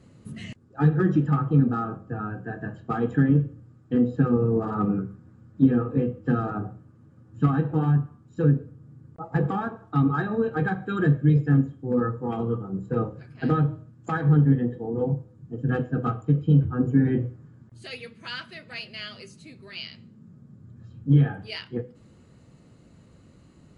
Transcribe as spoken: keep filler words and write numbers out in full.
I've heard you talking about uh, that that spy train, and so um, you know it. Uh, so I bought. So I bought. Um, I only I got filled at three cents for for all of them. So okay. I bought five hundred in total, and so that's about fifteen hundred. So your profit right now is two grand. Yeah. Yeah. yeah.